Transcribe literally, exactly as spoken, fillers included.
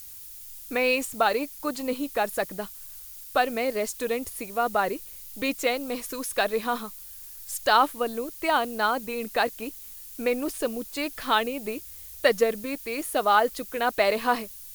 ਮੈਂ ਇਸ ਬਾਰੇ ਕੁੱਝ ਨਹੀਂ ਕਰ ਸਕਦਾ, ਪਰ ਮੈਂ ਰੈਸਟੋਰੈਂਟ ਸੇਵਾ ਬਾਰੇ ਬੇਚੈਨ ਮਹਿਸੂਸ ਕਰ ਰਿਹਾ ਹਾਂ। ਸਟਾਫ ਵੱਲੋਂ ਧਿਆਨ ਨਾ ਦੇਣ ਕਰਕੇ ਮੈਨੂੰ ਸਮੁੱਚੇ ਖਾਣੇ ਦੇ ਤਜਰਬੇ 'ਤੇ ਸਵਾਲ ਚੁੱਕਣਾ ਪੈ ਰਿਹਾ ਹੈ।